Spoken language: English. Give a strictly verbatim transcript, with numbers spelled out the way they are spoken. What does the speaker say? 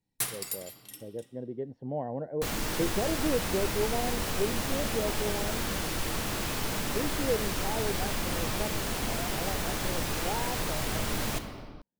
But, uh, so I guess we're going to be getting some more. I wonder. Oh, they try to do a Joker one. Please do a Joker one. Please do an entire night. I want that.